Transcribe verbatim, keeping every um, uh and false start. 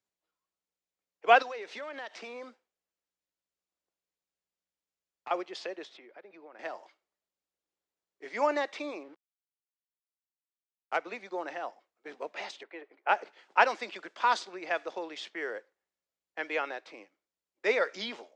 And by the way, if you're on that team, I would just say this to you. I think you're going to hell. If you're on that team, I believe you're going to hell. Well, Pastor, I, I don't think you could possibly have the Holy Spirit and be on that team. They are evil.